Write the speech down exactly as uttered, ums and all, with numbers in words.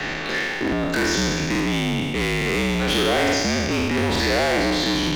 Tanto que tem, é, é, nas gerais, tem termos reais, ou seja,